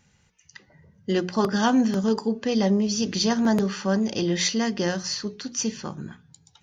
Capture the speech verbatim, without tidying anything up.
Le programme veut regrouper la musique germanophone et le schlager sous toutes ses formes.